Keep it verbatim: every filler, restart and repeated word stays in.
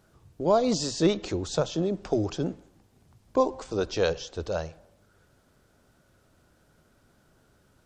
Why is Ezekiel such an important book for the church today?